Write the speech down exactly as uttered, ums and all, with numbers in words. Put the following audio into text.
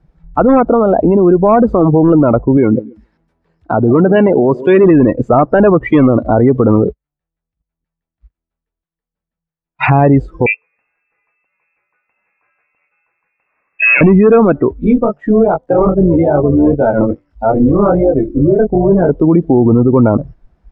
അതുമാത്രമല്ല, ഇങ്ങനെ ഒരുപാട് സംഭവങ്ങൾ നടക്കുകയുണ്ട്. അതുകൊണ്ട് തന്നെ ഓസ്ട്രേലിയയിൽ ഇതിനെ സാത്താന്റെ പക്ഷി എന്നാണ് അറിയപ്പെടുന്നത്. ഹാരിസ് ഹോക്ക് അനുജീരോ മറ്റോ ഈ പക്ഷിയുടെ ആക്രമണത്തിന് ഇരയാകുന്നതിന് കാരണം അറിഞ്ഞോ അറിയാതെ ഇവയുടെ കൂടിനടുത്തുകൂടി പോകുന്നത് കൊണ്ടാണ്.